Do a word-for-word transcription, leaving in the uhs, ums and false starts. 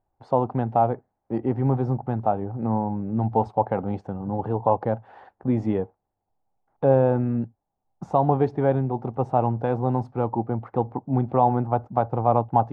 pessoal a comentar. Eu vi uma vez um comentário num, num post qualquer do Insta, num, num reel qualquer, que dizia: "Ahm, se alguma vez tiverem de ultrapassar um Tesla, não se preocupem, porque ele pro- muito provavelmente vai, vai travar automaticamente